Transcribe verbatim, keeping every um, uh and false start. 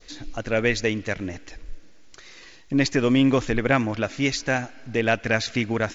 a través de Internet. En este domingo celebramos la fiesta de la Transfiguración.